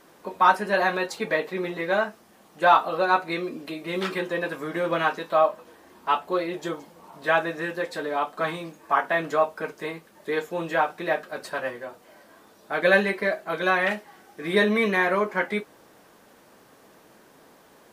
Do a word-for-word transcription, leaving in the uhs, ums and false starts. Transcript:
को पाँच हज़ार एम एच की बैटरी मिलेगा। जो अगर आप गेम गेमिंग खेलते हैं ना तो वीडियो बनाते तो आप, आपको ये जो ज़्यादा देर तक चलेगा। आप कहीं पार्ट टाइम जॉब करते हैं तो ये फ़ोन जो आपके लिए अच्छा रहेगा। अगला लेकर अगला है रियलमी नैरो थर्टी